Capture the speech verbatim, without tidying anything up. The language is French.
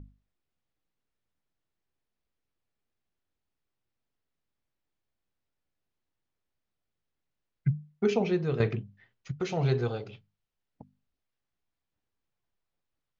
Tu peux changer de règle. Tu peux changer de règle.